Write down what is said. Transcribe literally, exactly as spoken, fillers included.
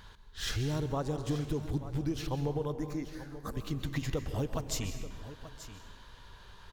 Share বাজার জনিত বুদবুদের সম্ভাবনা দেখে আমি কিন্তু কিছুটা ভয় পাচ্ছি।